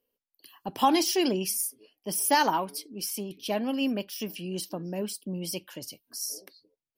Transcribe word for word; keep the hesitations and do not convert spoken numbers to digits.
Upon its release, "The Sell Out" received generally mixed reviews from most music critics.